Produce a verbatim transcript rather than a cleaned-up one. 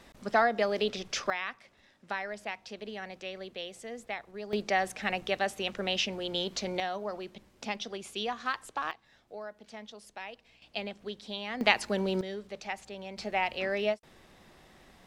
With our ability to track virus activity on a daily basis, that really does kind of give us the information we need to know where we potentially see a hot spot or a potential spike. And if we can, that's when we move the testing into that area.